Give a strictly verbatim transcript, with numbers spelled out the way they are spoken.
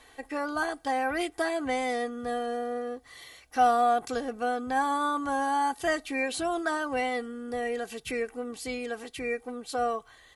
que la terre est amène. Quand le bonhomme a fait tuer son awen, il a fait tuer comme ci, il a fait tuer comme ça.